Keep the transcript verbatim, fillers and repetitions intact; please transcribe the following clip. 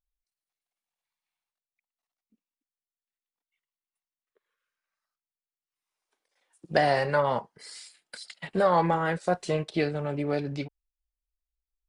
Beh, no. No, ma infatti anch'io sono di quel, di